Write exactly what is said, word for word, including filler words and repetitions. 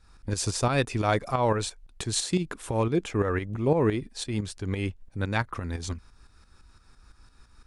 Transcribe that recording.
In a society like ours, to seek for literary glory seems to me an anachronism.